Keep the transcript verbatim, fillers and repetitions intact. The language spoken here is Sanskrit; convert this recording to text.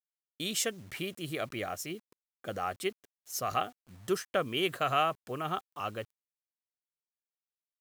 ईषत् भीतिः अपि आसीत्, कदाचित् सः दुष्टमेघः पुनः आगच्छेत्।